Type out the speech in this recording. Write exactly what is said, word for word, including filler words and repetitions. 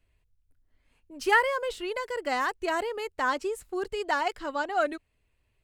જ્યારે અમે શ્રીનગર ગયા ત્યારે મેં તાજી સ્ફૂર્તિદાયક હવાનો અનુભવ કર્યો.